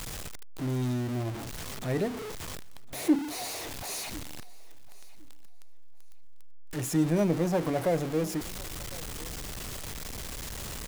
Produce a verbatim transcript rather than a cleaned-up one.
Ni no. ¿Aire? Estoy intentando pensar con la cabeza, pero sí.